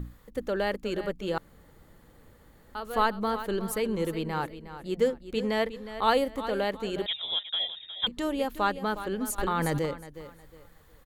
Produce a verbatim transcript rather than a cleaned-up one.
ஆயிரத்து தொள்ளாயிரத்து இருபத்தி ஆறு ஃபாத்மா ஃபிலிம்ஸை நிறுவினார். இது பின்னர் ஆயிரத்து தொள்ளாயிரத்து இருபது விக்டோரியா ஃபாத்மா ஃபிலிம்ஸ் ஆனது.